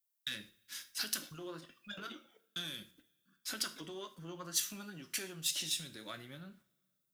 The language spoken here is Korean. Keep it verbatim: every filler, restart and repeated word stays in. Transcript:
네, 살짝 부족하다 싶으면은 네, 살짝 부족, 부족하다 싶으면은 육회 좀 시키시면 되고 아니면은